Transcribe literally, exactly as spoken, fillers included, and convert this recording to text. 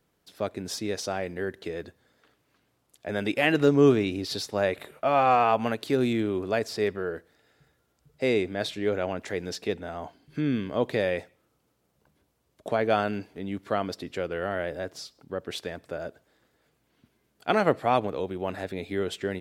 fucking C S I nerd kid. And then the end of the movie, he's just like, ah, oh, I'm going to kill you, lightsaber. Hey, Master Yoda, I want to train this kid now. Hmm, okay. Qui-Gon and you promised each other. All right, that's rubber stamp that. I don't have a problem with Obi-Wan having a hero's journey